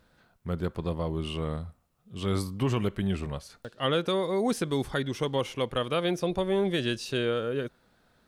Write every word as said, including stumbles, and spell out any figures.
media podawały, że, że jest dużo lepiej niż u nas. Tak, ale to Łysy był w Hajduszoboszlo, prawda? Więc on powinien wiedzieć. Jak...